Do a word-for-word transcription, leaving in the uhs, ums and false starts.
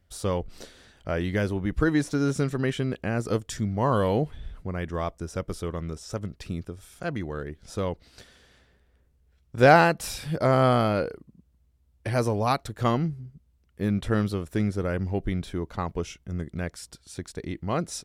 So uh, you guys will be previous to this information as of tomorrow when I drop this episode on the seventeenth of February. So that uh, has a lot to come in terms of things that I'm hoping to accomplish in the next six to eight months.